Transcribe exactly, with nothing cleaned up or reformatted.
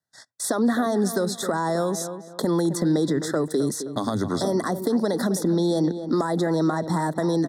Sometimes those trials can lead to major trophies. one hundred percent. And I think when it comes to me and my journey and my path, I mean,